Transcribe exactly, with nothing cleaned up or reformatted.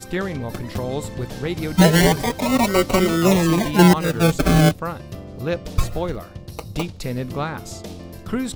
steering wheel controls with radio dimmers, two L C D monitors in the front, lip spoiler, deep tinted glass, cruise